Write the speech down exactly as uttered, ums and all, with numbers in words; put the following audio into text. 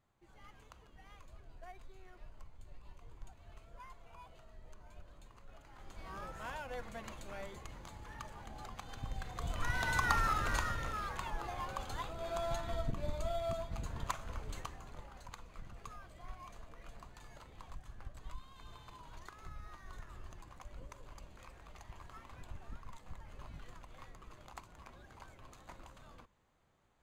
Thank you. Oh, out everybody's way.